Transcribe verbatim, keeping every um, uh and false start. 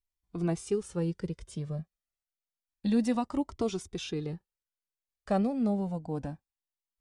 вносил свои коррективы. Люди вокруг тоже спешили. Канун Нового года.